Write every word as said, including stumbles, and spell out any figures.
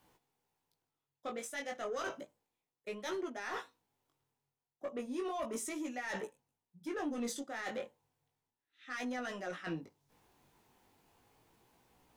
ko ɓe sagata worɓe ɓe ngannduɗaa ko ɓe yimooɓe sehilaaɓe gila ngoni sukaaɓe haa ñalal ngal hannde.